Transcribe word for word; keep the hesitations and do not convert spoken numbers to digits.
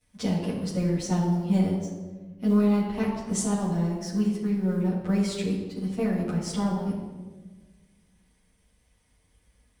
Jacket was there saddling his, and when I packed the saddlebags, we three rode up Brace Street to the ferry by starlight.